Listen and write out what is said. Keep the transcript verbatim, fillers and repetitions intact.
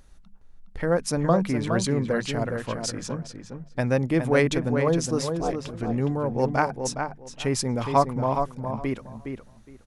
Parrots and monkeys resume their chatter for a season, and then give way to the noiseless flight of innumerable bats, chasing the hawk, moth, and beetle.